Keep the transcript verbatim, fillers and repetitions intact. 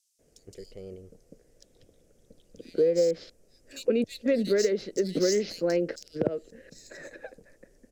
entertaining. British. When you type in British, British slang comes up.